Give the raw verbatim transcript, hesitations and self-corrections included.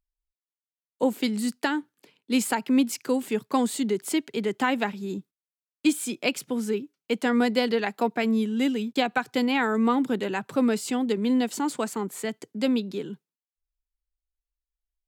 Au fil du temps, les sacs médicaux furent conçus de types et de tailles variées. Ici exposé est un modèle de la compagnie Lilly qui appartenait à un membre de la promotion de mille neuf cent soixante-sept de McGill.